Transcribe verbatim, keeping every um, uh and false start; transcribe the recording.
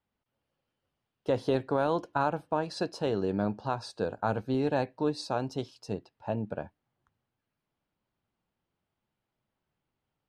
Gellir gweld arf maes y teulu mewn plaster ar fur Eglwys Sant Illtyd, Penbre.